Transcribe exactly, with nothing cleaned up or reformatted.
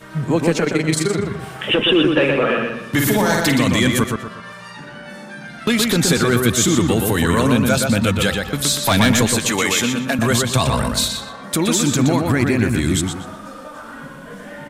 We'll catch up again soon. Before acting on the information, please consider if it's suitable for your own investment objectives, financial situation, and risk tolerance. To listen to more great interviews,